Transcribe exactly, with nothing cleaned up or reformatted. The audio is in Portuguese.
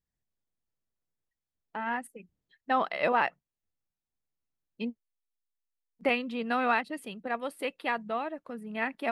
Ah, sim. Não, eu a- entendi. Não, eu acho assim, para você que adora cozinhar, que é